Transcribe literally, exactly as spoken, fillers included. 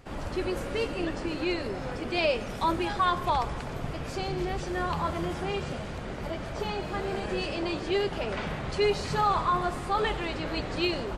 To be speaking to you today on behalf of the Chin National Organization and the Chin community in the U K to show our solidarity with you.